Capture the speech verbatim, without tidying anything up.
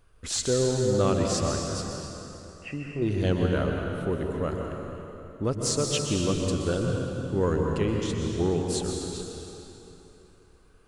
Sterile, naughty signs, chiefly hammered out for the crowd. Let such be left to them who are engaged in the world service.